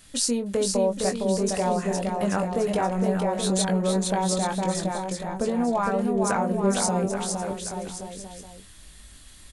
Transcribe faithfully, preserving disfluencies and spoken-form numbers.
Perceived they both that he was Galahad, and up they got on their horses and rode fast after him, but in a while he was out of their sight.